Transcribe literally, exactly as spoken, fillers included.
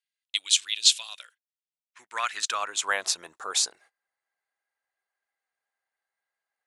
It was Rita's father, who brought his daughter's ransom in person.